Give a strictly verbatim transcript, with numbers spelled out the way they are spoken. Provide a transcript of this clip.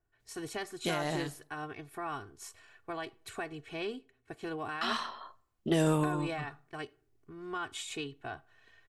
So the Tesla chargers yeah. um, in France were like twenty p per kilowatt hour. No. Oh yeah, like much cheaper.